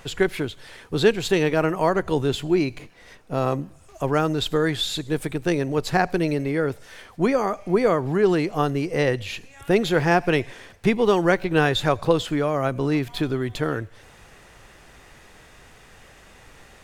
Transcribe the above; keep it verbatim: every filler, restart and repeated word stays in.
the scriptures. It was interesting. I got an article this week um, around this very significant thing and what's happening in the earth. We are we are really on the edge. Things are happening. People don't recognize how close we are, I believe, to the return.